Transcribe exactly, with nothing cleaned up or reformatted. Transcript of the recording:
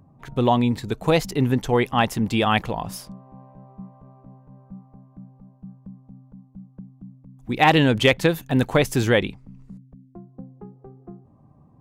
belonging to the Quest Inventory Item D I class. We add an objective and the quest is ready.